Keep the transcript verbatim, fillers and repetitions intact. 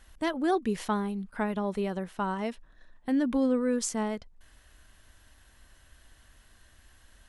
"That will be fine," cried all the other five, and the Boolooroo said,